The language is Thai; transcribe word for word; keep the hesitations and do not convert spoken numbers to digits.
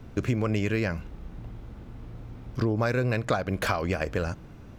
หรือพิมพ์วันนี้หรือยังรู้ไหมเรื่องนั้นกลายเป็นข่าวใหญ่ไปแล้ว